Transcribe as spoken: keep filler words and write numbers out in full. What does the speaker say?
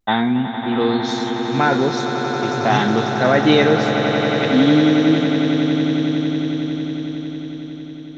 Están los magos, están los caballeros y